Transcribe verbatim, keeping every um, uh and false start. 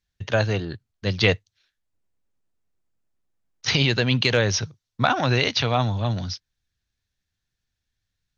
detrás del, del jet. Sí, yo también quiero eso. Vamos, de hecho, vamos, vamos.